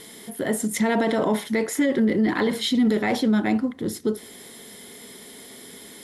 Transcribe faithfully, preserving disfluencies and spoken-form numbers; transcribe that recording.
als Sozialarbeiter oft wechselt und in alle verschiedenen Bereiche mal reinguckt, es wird